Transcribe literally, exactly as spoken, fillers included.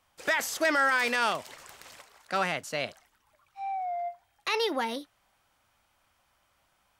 Best swimmer I know. Go ahead, say it. Anyway,